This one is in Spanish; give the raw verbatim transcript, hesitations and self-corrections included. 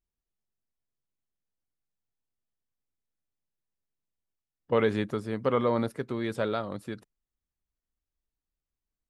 Pobrecito, sí, pero lo bueno es que tú vives al lado, ¿sí?